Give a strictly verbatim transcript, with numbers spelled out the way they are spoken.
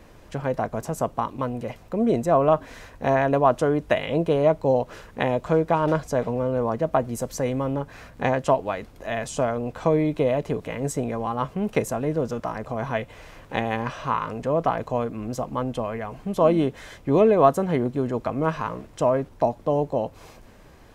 就係大概七十八蚊嘅。咁然之後啦，誒、呃、你話最頂嘅一個誒、呃、區間啦，就係講緊你話一百二十四蚊啦。誒、呃、作為誒、呃、上區嘅一條頸線嘅話啦，咁、嗯、其實呢度就大概係誒、呃、行咗大概五十蚊左右。咁所以如果你話真係要叫做咁樣行，再度多個